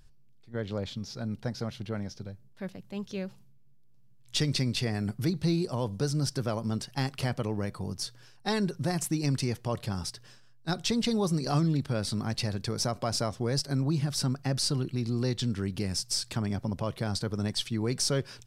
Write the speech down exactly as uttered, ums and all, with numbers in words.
Congratulations, and thanks so much for joining us today. Perfect. Thank you. Qingqing Chen, V P of Business Development at Capitol Records. And that's the M T F podcast. Now, Qingqing wasn't the only person I chatted to at South by Southwest, and we have some absolutely legendary guests coming up on the podcast over the next few weeks, so